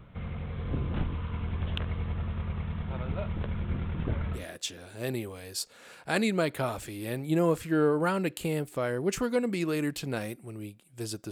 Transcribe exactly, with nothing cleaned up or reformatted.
Gotcha. Anyways, I need my coffee. And, you know, if you're around a campfire, which we're going to be later tonight when we visit the